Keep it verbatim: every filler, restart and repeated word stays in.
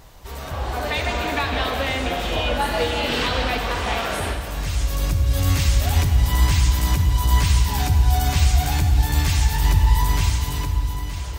My favourite thing about Melbourne is the alleyway cafes.